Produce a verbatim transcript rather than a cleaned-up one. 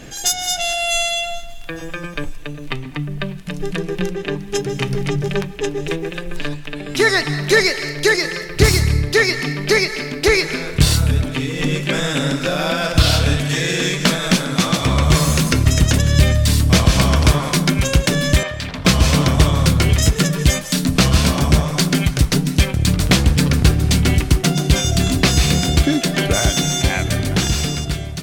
Kick it, kick it, kick it, kick it, kick it, kick it, kick it. Kick man, that kick man. Uh-huh. Uh-huh. Uh-huh. Uh-huh. Kick that habit.